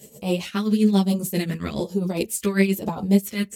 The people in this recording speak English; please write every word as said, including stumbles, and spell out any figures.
a Halloween-loving cinnamon roll who writes stories about misfits